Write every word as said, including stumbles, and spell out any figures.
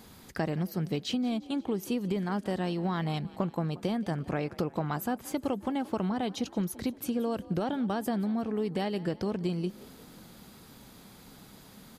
care nu sunt vecine, inclusiv din alte raioane. Concomitent, în proiectul comasat se propune formarea circumscripțiilor doar în baza numărului de alegători din listă.